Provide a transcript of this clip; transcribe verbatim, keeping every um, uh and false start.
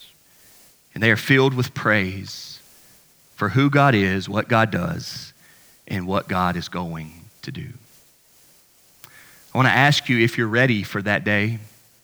And they are filled with praise for who God is, what God does, and what God is going to do. I want to ask you if you're ready for that day.